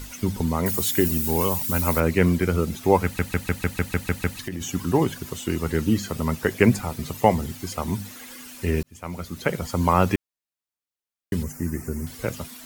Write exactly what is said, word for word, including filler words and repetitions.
nu på mange forskellige måder. Man har været igennem det, der hedder den store forskellige psykologiske forsøg, hvor det har vist sig, at når man gentager den, så får man ikke det samme, øh, de samme resultater, så meget det måske i virkeligheden ikke passer.